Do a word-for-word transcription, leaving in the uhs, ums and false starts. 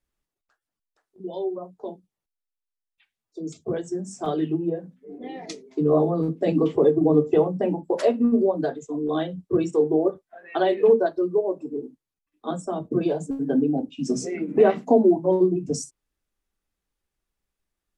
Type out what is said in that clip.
You're all welcome to his presence. Hallelujah. Amen. You know, I want to thank God for every one of you. I want to thank God for everyone that is online. Praise the Lord. And I know that the Lord will answer our prayers in the name of Jesus. Amen. We have come, we will not leave this.